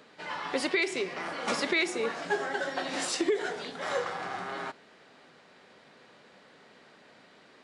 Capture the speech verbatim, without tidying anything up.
Mister Piercy. Mister Piercy.